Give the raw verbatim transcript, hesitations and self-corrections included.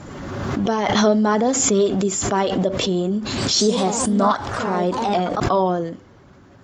But her mother said despite the pain, she has not cried at all.